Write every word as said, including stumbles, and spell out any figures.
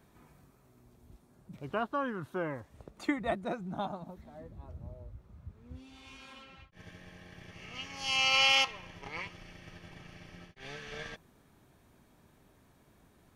Like, that's not even fair. Dude, that does not look hard at all.